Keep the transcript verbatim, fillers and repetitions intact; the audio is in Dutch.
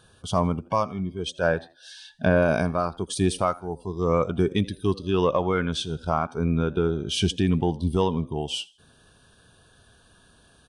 samen met de Paardenuniversiteit. Uh, en waar het ook steeds vaker over uh, de interculturele awareness uh, gaat en uh, de Sustainable Development Goals.